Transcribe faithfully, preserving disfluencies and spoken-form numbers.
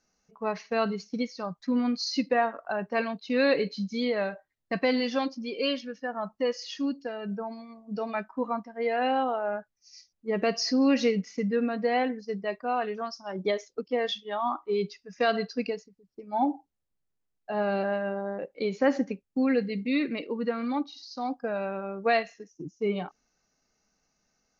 des coiffeurs, des stylistes, genre, tout le monde super euh, talentueux, et tu dis, euh, t'appelles les gens, tu dis, hé, je veux faire un test shoot euh, dans mon, dans ma cour intérieure, il n'y a pas de sous, j'ai ces deux modèles, vous êtes d'accord? Et les gens sont là, yes, ok, je viens, et tu peux faire des trucs assez facilement. Euh, et ça, c'était cool au début, mais au bout d'un moment, tu sens que, ouais, c'est, c'est, c'est